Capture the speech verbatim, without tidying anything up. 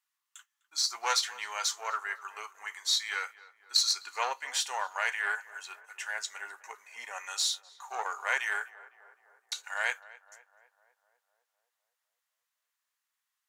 This is the western U S water vapor loop, and we can see a, this is a developing storm right here. There's a, a transmitter. They're putting heat on this core right here. Alright.